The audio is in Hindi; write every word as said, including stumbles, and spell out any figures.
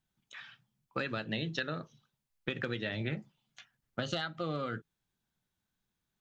कोई बात नहीं, चलो फिर कभी जाएंगे। वैसे आप